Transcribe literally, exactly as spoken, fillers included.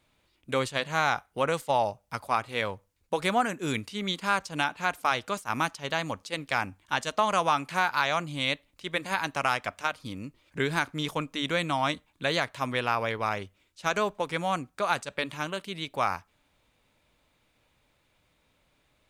โดยใช้ท่า Waterfall Aqua Tail โปเกมอนอื่นๆที่มีธาตุชนะธาตุไฟก็สามารถใช้ได้หมดเช่นกันอาจจะต้องระวังท่า Iron Head ที่เป็นท่าอันตรายกับธาตุหินหรือหากมีคนตีด้วยน้อยและอยากทำเวลาไวๆ Shadow Pokemon ก็อาจจะเป็นทางเลือกที่ดีกว่า